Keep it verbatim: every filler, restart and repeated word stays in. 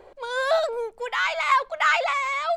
มึงกูได้แล้วกูได้แล้ว